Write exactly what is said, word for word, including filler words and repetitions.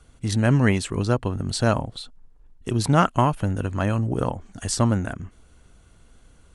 These memories rose up of themselves. It was not often that of my own will I summoned them.